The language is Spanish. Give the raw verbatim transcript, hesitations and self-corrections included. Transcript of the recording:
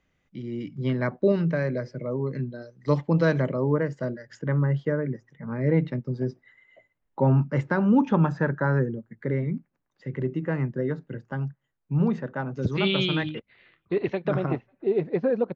Y, y en la punta de la cerradura, en las dos puntas de la herradura está la extrema izquierda y la extrema derecha. Entonces, con- están mucho más cerca de lo que creen, se critican entre ellos, pero están muy cercanos. Entonces, una persona que, Sí, e- exactamente. ajá, Es- es- eso es lo que